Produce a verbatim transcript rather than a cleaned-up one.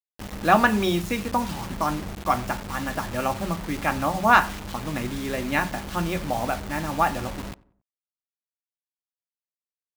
แล้วมันมีซี่ที่ต้องถอนตอนก่อนจัดฟันนะจ๊ะเดี๋ยวเราค่อยมาคุยกันเนาะว่าถอนตรงไหนดีอะไรเงี้ยแต่เท่านี้หมอแบบแนะนำว่าเดี๋ยวเราอุด